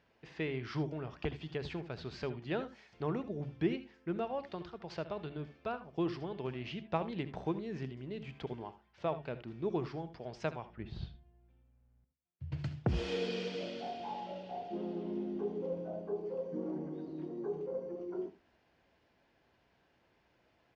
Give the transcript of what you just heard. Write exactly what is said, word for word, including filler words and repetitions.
Faits joueront leur qualification face aux Saoudiens. Dans le groupe B, le Maroc tentera pour sa part de ne pas rejoindre l'Égypte parmi les premiers éliminés du tournoi. Farouk Abdou nous rejoint pour en savoir plus.